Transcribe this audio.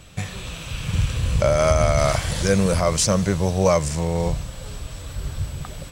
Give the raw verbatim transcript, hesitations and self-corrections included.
Uh, then we have some people who have uh,